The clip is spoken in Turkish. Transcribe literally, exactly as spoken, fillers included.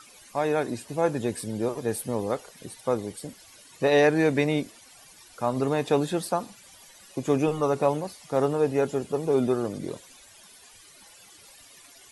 Hayır hayır istifa edeceksin diyor resmi olarak. İstifa edeceksin. Ve eğer diyor beni kandırmaya çalışırsan bu çocuğun da da kalmaz. Karını ve diğer çocuklarını da öldürürüm diyor.